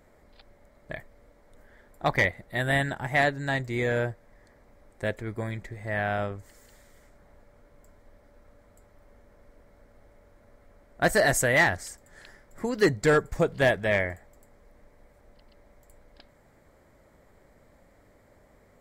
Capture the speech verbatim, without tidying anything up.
There. Okay, and then I had an idea that we're going to have... That's an S A S. Who the dirt put that there?